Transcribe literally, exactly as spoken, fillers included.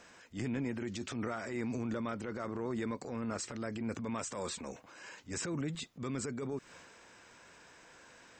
ይህንን የድርጅቱን ራዕይም እውን ለማድረግ አብሮ የመቆምን አስፈላጊነት በማስታወስ ነው። የሰው ልጅ በመዘገበው